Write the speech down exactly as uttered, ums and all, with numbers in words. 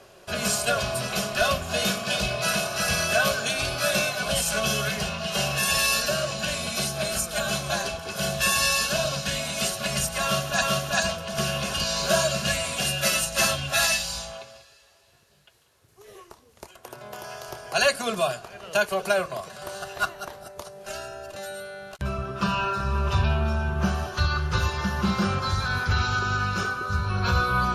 Allez, Kullberg. Tack för applåderna.